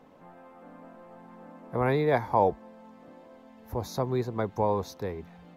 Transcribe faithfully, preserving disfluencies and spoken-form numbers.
And when I needed help, for some reason my brother stayed.